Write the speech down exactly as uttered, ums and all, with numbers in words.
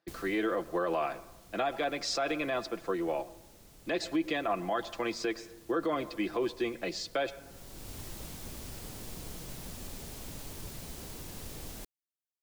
the creator of We're Live, and I've got an exciting announcement for you all. Next weekend on March twenty-sixth, we're going to be hosting a special